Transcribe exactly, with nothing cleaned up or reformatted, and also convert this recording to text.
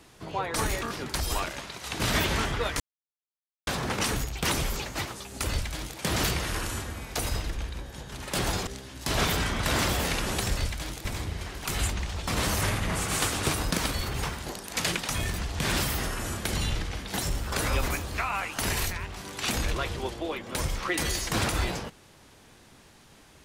Acquired to the slaughter. Ready for good. Hurry up and die! I'd like to avoid more prisons.